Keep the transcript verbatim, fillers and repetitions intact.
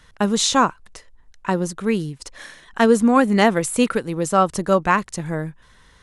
I was shocked. I was grieved. I was more than ever secretly resolved to go back to her.